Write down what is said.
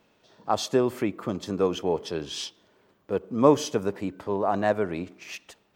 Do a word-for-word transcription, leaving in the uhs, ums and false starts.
are still frequent in those waters, but most of the people are never reached